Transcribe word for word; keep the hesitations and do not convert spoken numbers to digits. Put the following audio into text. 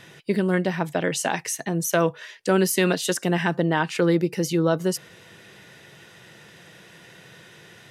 you can learn to have better sex. And so don't assume it's just going to happen naturally because you love this.